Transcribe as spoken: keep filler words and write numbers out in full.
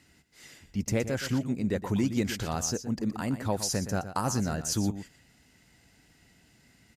Die Täter schlugen in der Kollegienstraße und im Einkaufscenter Arsenal zu.